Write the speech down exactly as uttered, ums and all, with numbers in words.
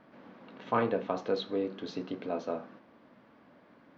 Find The fastest Way to City Plaza